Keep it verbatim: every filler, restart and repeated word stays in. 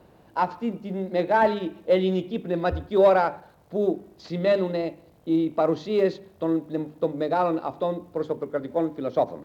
αυτή τη μεγάλη ελληνική πνευματική ώρα που σημαίνουν οι παρουσίες των, των μεγάλων αυτών προσωποκρατικών φιλοσόφων.